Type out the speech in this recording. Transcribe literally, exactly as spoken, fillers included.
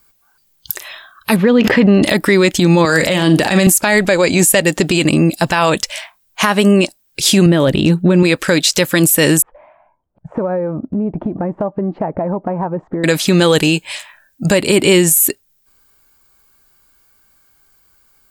I really couldn't agree with you more. And I'm inspired by what you said at the beginning about having humility when we approach differences. So I need to keep myself in check. I hope I have a spirit of humility, but it is